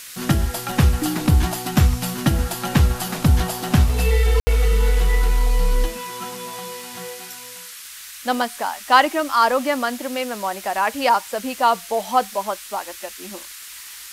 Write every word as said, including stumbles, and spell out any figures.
नमस्कार, कार्यक्रम आरोग्य मंत्र में मैं मोनिका राठी आप सभी का बहुत बहुत स्वागत करती हूँ।